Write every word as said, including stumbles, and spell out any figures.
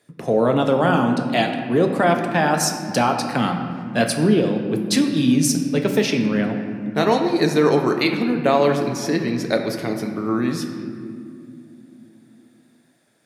Pour another round at real craft pass dot com. That's real with two E's, like a fishing reel. Not only is there over eight hundred dollars in savings at Wisconsin breweries,